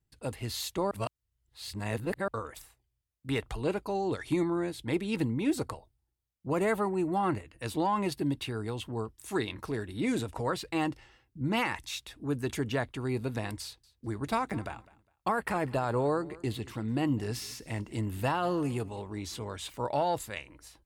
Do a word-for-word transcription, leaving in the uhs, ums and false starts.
of historical Snevik Earth, be it political or humorous, maybe even musical. Whatever we wanted, as long as the materials were free and clear to use, of course, and matched with the trajectory of events we were talking about. Archive dot org is a tremendous and invaluable resource for all things